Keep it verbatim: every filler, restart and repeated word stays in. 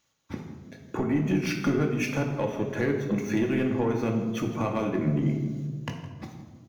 Politisch gehört die Stadt aus Hotels und Ferienhäusern zu Paralimni.